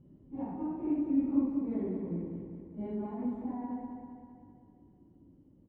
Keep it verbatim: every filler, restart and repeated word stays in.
Yeah, puff pastry cooks very quick. It rises fast.